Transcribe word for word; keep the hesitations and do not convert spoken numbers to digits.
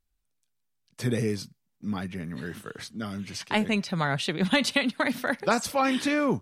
today is my January first. No, I'm just kidding. I think tomorrow should be my January first. That's fine too.